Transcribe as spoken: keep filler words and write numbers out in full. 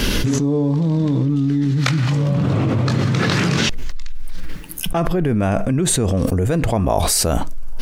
Après-demain, nous serons le vingt-trois mars.